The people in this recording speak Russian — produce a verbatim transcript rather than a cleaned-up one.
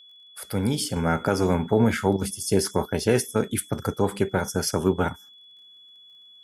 В Тунисе мы оказываем помощь в области сельского хозяйства и в подготовке процесса выборов.